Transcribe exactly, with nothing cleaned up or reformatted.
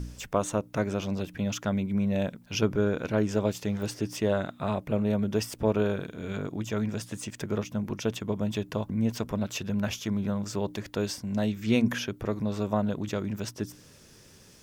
Ćpasa tak zarządzać pieniążkami gminy, żeby realizować te inwestycje, a planujemy dość spory y, udział inwestycji w tegorocznym budżecie, bo będzie to nieco ponad siedemnaście milionów złotych. To jest największy prognozowany udział inwestycji